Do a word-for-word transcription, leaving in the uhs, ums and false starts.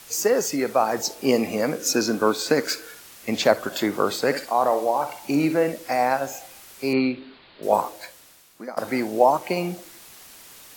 He says he abides in him. It says in verse six, in chapter two, verse six, ought to walk even as he walked. We ought to be walking